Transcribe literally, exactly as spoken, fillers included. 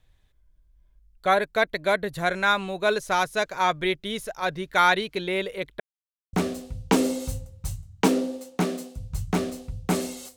करकटगढ़ झरना मुगल शासक आ ब्रिटिश अधिकारीक लेल एकटा